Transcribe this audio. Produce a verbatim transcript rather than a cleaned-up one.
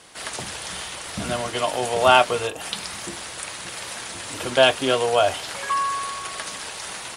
And then we're going to overlap with it and come back the other way.